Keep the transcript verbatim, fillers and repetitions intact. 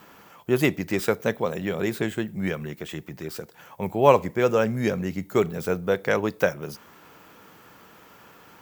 hogy az építészetnek van egy olyan része is, hogy műemlékes építészet. Amikor valaki például egy műemléki környezetbe kell, hogy tervez.